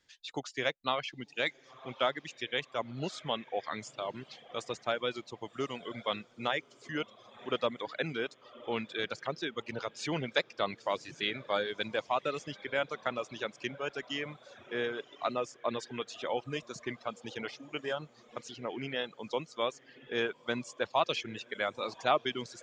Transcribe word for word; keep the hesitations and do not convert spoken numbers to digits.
Ich gucke es direkt nach, ich schaue mir direkt und da gebe ich dir recht, da muss man auch Angst haben, dass das teilweise zur Verblödung irgendwann neigt, führt oder damit auch endet. Und äh, das kannst du über Generationen hinweg dann quasi sehen, weil wenn der Vater das nicht gelernt hat, kann das nicht ans Kind weitergeben. Äh, anders, andersrum natürlich auch nicht. Das Kind kann es nicht in der Schule lernen, kann es nicht in der Uni lernen und sonst was, äh, wenn es der Vater schon nicht gelernt hat. Also klar, Bildungssystem